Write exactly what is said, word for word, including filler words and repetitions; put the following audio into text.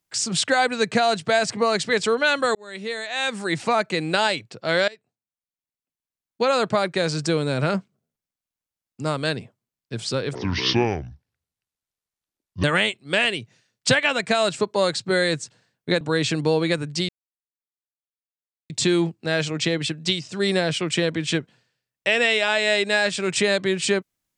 Subscribe to the College Basketball Experience. Remember, we're here every fucking night. All right. What other podcast is doing that, huh? Not many. If so, if there's some, there ain't many. Check out the College Football Experience. We got the Bration Bowl. We got the D two National Championship, D three National Championship, N A I A National Championship.